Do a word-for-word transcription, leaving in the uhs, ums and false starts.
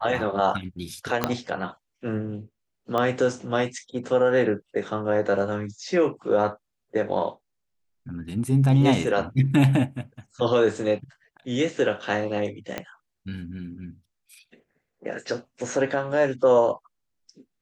ああいうのが管理費とか。管理費かな。うん。毎年、毎月取られるって考えたら、多分いちおくあっても、でも全然足りないですね。家すら、そうですね。家すら買えないみたいな。うんうんうん。いや、ちょっとそれ考えると、